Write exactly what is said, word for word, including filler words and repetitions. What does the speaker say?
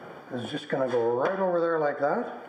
is just going to go right over there like that.